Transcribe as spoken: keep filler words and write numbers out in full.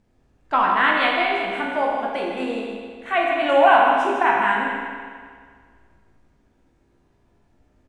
ก่อนหน้านี้ก็ยังเห็นทำตัวปกติดีใครจะไปรู้หรอว่าคิดแบบนั้น